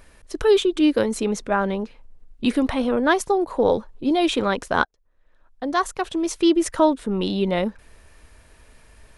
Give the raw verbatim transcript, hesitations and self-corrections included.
Suppose you do go and see Miss Browning. You can pay her a nice long call, you know she likes that. And ask after Miss Phoebe's cold from me, you know.